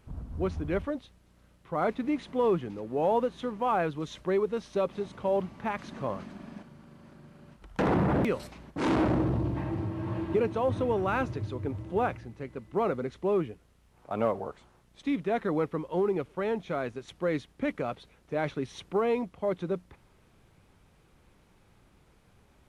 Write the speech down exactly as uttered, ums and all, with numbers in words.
What's the difference? Prior to the explosion, the wall that survives was sprayed with a substance called Paxcon. Yet it's also elastic, so it can flex and take the brunt of an explosion. I know it works. Steve Decker went from owning a franchise that sprays pickups to actually spraying parts of the